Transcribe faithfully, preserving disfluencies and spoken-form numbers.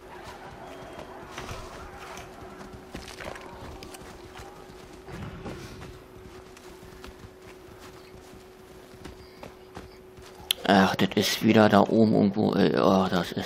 Ach, das ist wieder da oben irgendwo. Ey, oh, das ist